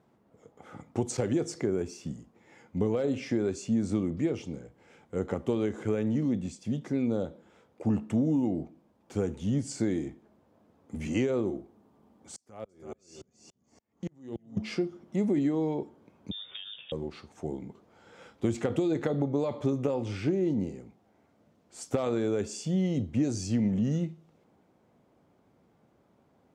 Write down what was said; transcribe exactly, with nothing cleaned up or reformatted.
подсоветской России была еще и Россия зарубежная, которая хранила действительно культуру, традиции, веру старой России. И в ее лучших, и в ее хороших формах. То есть, которая как бы была продолжением старой России без земли,